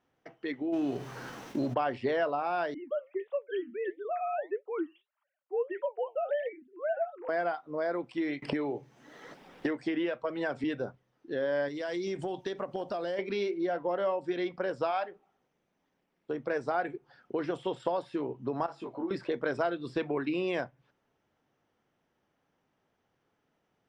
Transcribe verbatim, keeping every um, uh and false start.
pegou o Bagé lá e fiquei só três meses lá e depois voltei pra Porto Alegre. Não era, não era o que, que eu, eu queria pra minha vida. É, e aí voltei para Porto Alegre e agora eu virei empresário. Sou empresário. Hoje eu sou sócio do Márcio Cruz, que é empresário do Cebolinha.